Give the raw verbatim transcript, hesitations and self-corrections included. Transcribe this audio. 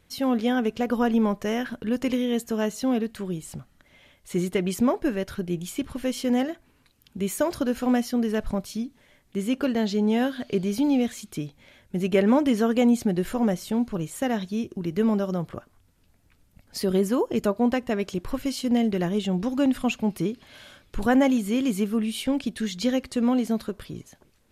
en lien avec l'agroalimentaire, l'hôtellerie-restauration et le tourisme. Ces établissements peuvent être des lycées professionnels, des centres de formation des apprentis, des écoles d'ingénieurs et des universités, mais également des organismes de formation pour les salariés ou les demandeurs d'emploi. Ce réseau est en contact avec les professionnels de la région Bourgogne-Franche-Comté pour analyser les évolutions qui touchent directement les entreprises.